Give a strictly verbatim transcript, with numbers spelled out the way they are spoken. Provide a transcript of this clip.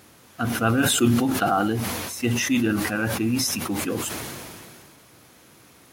Attraverso il portale si accede al caratteristico chiosco.